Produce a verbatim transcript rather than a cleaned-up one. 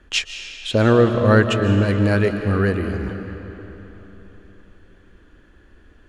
Center of arch and magnetic meridian.